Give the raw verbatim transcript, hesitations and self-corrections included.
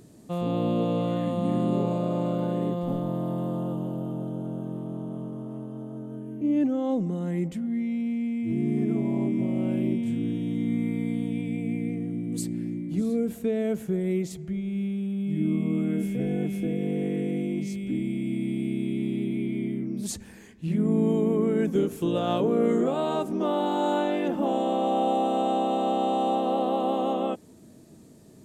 For you I pine. In all my dreams, in all my dreams, your fair face beams, your fair face beams. You're the flower of my heart.